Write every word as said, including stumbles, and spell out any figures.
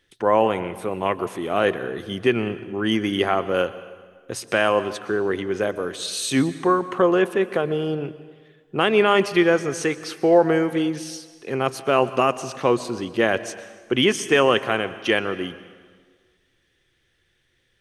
sprawling filmography either. He didn't really have a, a spell of his career where he was ever super prolific. I mean, ninety-nine to two thousand six, four movies in that spell, that's as close as he gets. But he is still a kind of generally